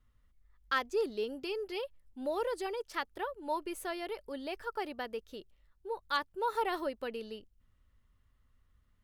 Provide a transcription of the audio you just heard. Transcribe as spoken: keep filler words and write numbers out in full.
ଆଜି ଲିଙ୍କ୍‌ଡ୍‌ଇନ୍‌ରେ ମୋର ଜଣେ ଛାତ୍ର ମୋ ବିଷୟରେ ଉଲ୍ଲେଖ କରିବା ଦେଖି ମୁଁ ଆତ୍ମହରା ହୋଇପଡ଼ିଲି।